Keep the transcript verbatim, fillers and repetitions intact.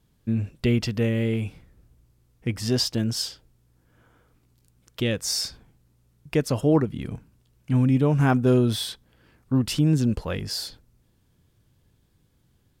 day-to-day existence gets gets a hold of you. And when you don't have those routines in place,